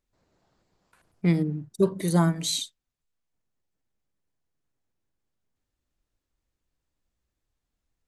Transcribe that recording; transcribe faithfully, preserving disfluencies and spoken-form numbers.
Hmm, çok güzelmiş.